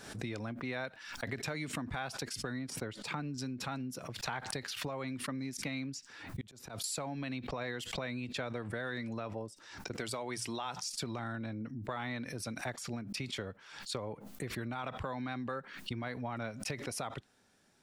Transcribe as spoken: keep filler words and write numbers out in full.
the Olympiad. I could tell you from past experience, there's tons and tons of tactics flowing from these games. You just have so many players playing each other, varying levels, that there's always lots to learn. And Brian is an excellent teacher. So if you're not a pro member, you might want to take this opportunity